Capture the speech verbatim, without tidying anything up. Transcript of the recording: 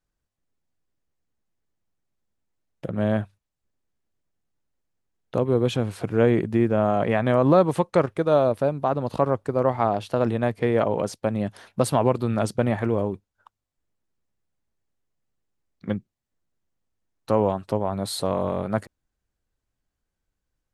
تمام. طب يا باشا في الرايق دي ده يعني والله بفكر كده فاهم، بعد ما اتخرج كده اروح اشتغل هناك هي او اسبانيا. بسمع برضو ان اسبانيا حلوة قوي. من طبعا طبعا يس هناك.